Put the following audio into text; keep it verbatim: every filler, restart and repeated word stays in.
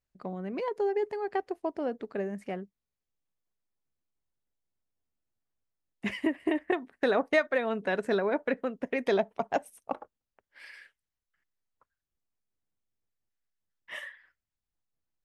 Como de, mira, todavía tengo acá tu foto de tu credencial. Se la voy a preguntar, se la voy a preguntar y te la paso.